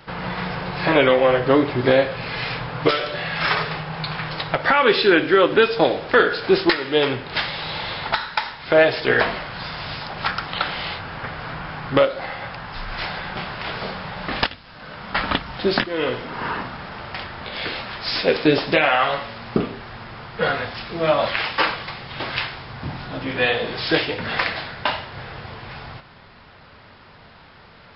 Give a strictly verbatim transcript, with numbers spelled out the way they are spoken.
kind of don't want to go through that. But I probably should have drilled this hole first. This would have been faster. But just gonna set this down. Well, I'll do that in a second.